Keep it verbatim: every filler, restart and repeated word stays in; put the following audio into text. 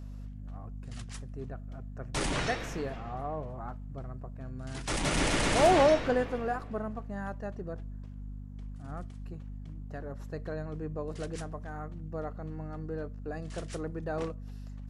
Oke, nampaknya tidak terdeteksi ya. Oh, Akbar nampaknya mah. Oh, kelihatan oleh Akbar nampaknya. Hati-hati, Bar. Oke, cari obstacle yang lebih bagus lagi. Nampaknya Akbar akan mengambil flanker terlebih dahulu.